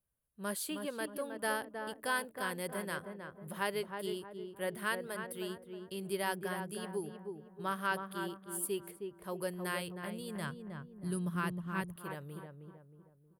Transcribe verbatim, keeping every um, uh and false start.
ꯃꯁꯤꯒꯤ ꯃꯇꯨꯡꯗ ꯏꯀꯥꯟ ꯀꯥꯟꯅꯗꯅ ꯚꯥꯔꯠꯀꯤ ꯄ꯭ꯔꯙꯥꯟ ꯃꯟꯇ꯭ꯔꯤ ꯏꯟꯗꯤꯔꯥ ꯒꯥꯟꯙꯤꯕꯨ ꯃꯍꯥꯛꯀꯤ ꯁꯤꯈ ꯊꯧꯒꯟꯅꯥꯏ ꯑꯅꯤꯅ ꯂꯨꯝꯍꯥꯠ ꯍꯥꯠꯈꯤꯔꯝꯃꯤ꯫